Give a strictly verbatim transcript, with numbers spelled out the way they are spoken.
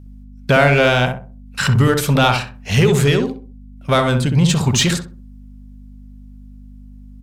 Daar uh, gebeurt vandaag heel veel, waar we natuurlijk niet zo goed zicht